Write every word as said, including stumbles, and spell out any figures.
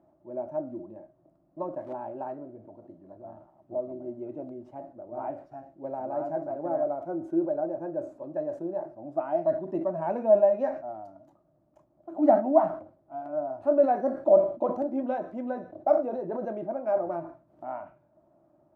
เวลาท่านอยู่เนี่ยนอกจากไลน์ไลน์นี่มันเป็นปกติอยู่แล้วว่าเราเดี๋ยวจะมีแชทแบบว่าเวลาไลน์แชทแบบว่าเวลาท่านซื้อไปแล้วเนี่ยท่านจะสนใจจะซื้อเนี่ยสงสัยแต่กูติดปัญหาเรื่องเงินอะไรเงี้ยกูอยากรู้อ่ะท่านเป็นอะไรท่านกดกดท่านพิมพ์เลยพิมพ์เลยแป๊บเดียวเนี่ยเดี๋ยวมันจะมีพนักงานออกมา